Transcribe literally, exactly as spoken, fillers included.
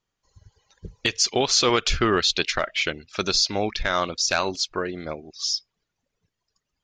It's also a tourist attraction for the small town of Salisbury Mills.